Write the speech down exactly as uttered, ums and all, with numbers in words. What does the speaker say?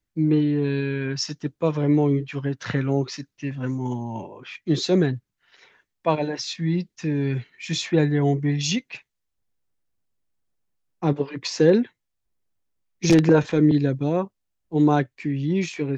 mais euh, c'était pas vraiment une durée très longue, c'était vraiment une semaine. Par la suite, euh, je suis allé en Belgique, à Bruxelles. J'ai de la famille là-bas. On m'a accueilli, je suis